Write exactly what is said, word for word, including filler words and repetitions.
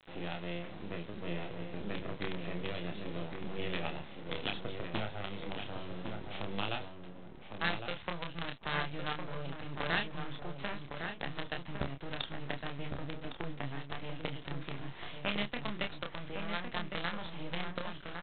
De, del, de, del propio incendio haya sido muy elevada. Las perspectivas ahora mismo son, son malas. A estos fuegos no está ayudando el temporal, como escuchas, las altas temperaturas unidas al viento dificultan las tareas de extinción. En este contexto continúan cancelándose eventos